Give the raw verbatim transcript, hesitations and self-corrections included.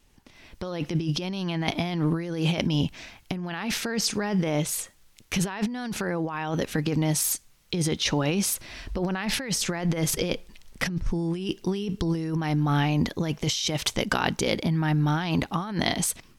but like the beginning and the end really hit me. And when I first read this, because I've known for a while that forgiveness is a choice, but when I first read this, it completely blew my mind, like the shift that God did in my mind on this.